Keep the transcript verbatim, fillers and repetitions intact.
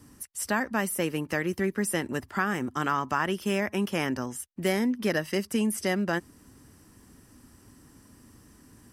Start by saving thirty-three percent with Prime on all body care and candles. Then get a fifteen stem bun.